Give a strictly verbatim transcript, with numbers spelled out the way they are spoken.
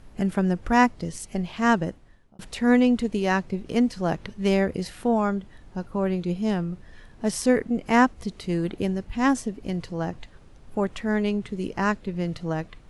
and from the practice and habit of turning to the active intellect there is formed, according to him, a certain aptitude in the passive intellect for turning to the active intellect